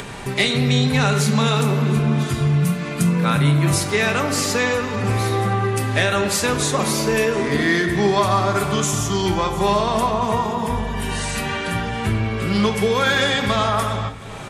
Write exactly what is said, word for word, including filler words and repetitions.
Em minhas mãos, carinhos que eram seus, eram seus, só seus, e guardo sua voz no poema